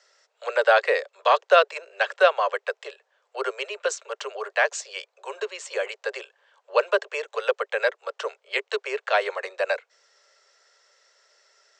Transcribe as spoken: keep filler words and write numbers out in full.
முன்னதாக பாக்தாத்தின் நஹ்தா மாவட்டத்தில் ஒரு மினி பஸ் மற்றும் ஒரு டாக்ஸியை குண்டு வீசி அழித்ததில் ஒன்பது பேர் கொல்லப்பட்டனர் மற்றும் எட்டு பேர் காயமடைந்தனர்.